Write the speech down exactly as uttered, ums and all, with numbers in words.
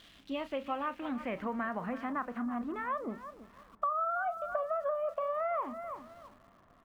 เกียร์เซฟอร่าฝรั่งเศสโทรมาบอกให้ฉันไปทำงานที่นั่น